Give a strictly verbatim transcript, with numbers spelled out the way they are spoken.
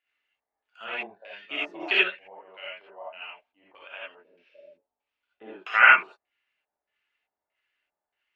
I mean, you, you can... what you're going through right now, you've got hemorrhage in his pram.